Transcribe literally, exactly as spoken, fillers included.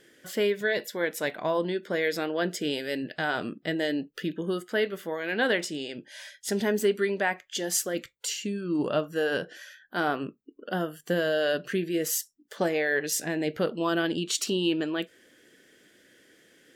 favorites where it's like all new players on one team and um and then people who have played before on another team. Sometimes they bring back just like two of the um of the previous players and they put one on each team, and like